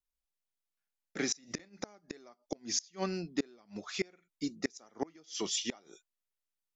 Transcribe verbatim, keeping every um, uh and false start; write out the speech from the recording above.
Presidenta de la Comisión de la Mujer y Desarrollo Social.